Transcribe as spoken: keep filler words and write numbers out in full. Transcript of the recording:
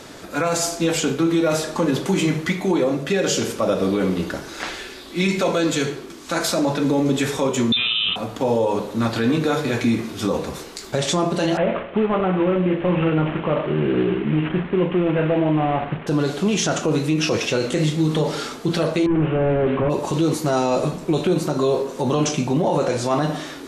Raz nie wszedł, drugi raz, koniec. Później pikuje, on pierwszy wpada do gołębnika. I to będzie, tak samo ten gołąb będzie wchodził po, na treningach, jak i z lotów. A jeszcze mam pytanie, a jak wpływa na gołębie to, że na przykład yy, nie wszyscy lotują wiadomo na system elektroniczny, aczkolwiek w większości, ale kiedyś było to utrapieniem, że go, hodując na, lotując na go obrączki gumowe tak zwane,